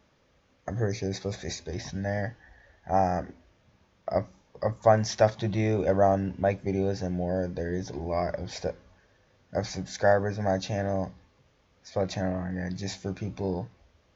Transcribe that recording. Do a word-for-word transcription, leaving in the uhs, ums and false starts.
I'm pretty sure there's supposed to be space in there. Um, of, of fun stuff to do around mic videos and more. There is a lot of stuff of subscribers on my channel. Small channel again, just for people